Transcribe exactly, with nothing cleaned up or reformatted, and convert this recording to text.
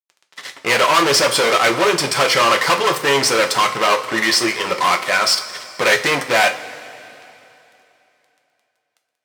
And on this episode, I wanted to touch on a couple of things that I've talked about previously in the podcast, but I think that